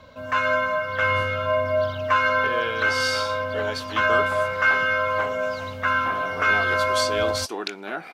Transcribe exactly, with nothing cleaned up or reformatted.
Is a very nice V berth. Uh, right now I've got some sails stored in there.